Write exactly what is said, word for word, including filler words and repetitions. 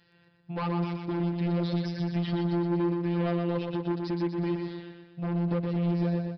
মানুষ ঐতিহাসিক স্মৃতিসৌধগুলোর দেওয়াল নষ্ট করছে দেখলে মনটা ভেঙে যায়।